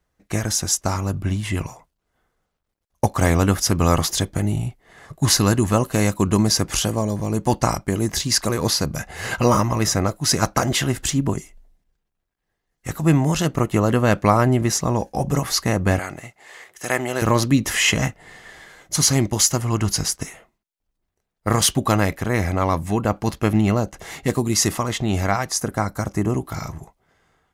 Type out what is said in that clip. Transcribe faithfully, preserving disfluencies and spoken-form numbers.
Ker se stále blížilo. Okraj ledovce byl roztřepený, kusy ledu velké jako domy se převalovaly, potápěly, třískaly o sebe, lámaly se na kusy a tančily v příboji. Jakoby moře proti ledové pláni vyslalo obrovské berany, které měly rozbít vše, co se jim postavilo do cesty. Rozpukané kryje hnala voda pod pevný led, jako když si falešný hráč strká karty do rukávu.